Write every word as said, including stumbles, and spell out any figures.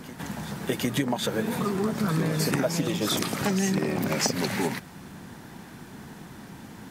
Et que Dieu marche avec vous. C'est merci de Jésus. Amen. Merci beaucoup.